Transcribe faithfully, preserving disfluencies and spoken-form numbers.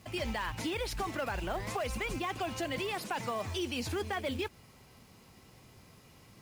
Tienda. ¿Quieres comprobarlo? Pues ven ya a Colchonerías Paco y disfruta del bien